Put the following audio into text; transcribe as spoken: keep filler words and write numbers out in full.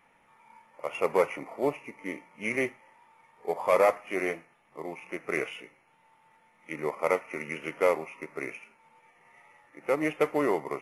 о собачьем хвостике или о характере русской прессы, или о характере языка русской прессы. И там есть такой образ.